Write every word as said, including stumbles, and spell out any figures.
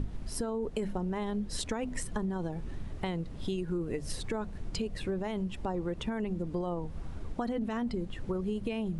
So if a man strikes another, and he who is struck takes revenge by returning the blow, what advantage will he gain?